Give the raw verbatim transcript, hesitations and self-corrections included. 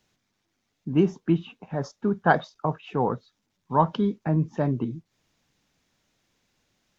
This beach has two types of shores: rocky and sandy.